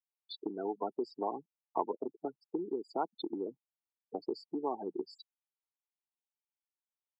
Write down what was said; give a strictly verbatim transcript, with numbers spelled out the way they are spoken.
nicht genau, was es war, aber etwas in ihr sagte ihr, dass es die Wahrheit ist.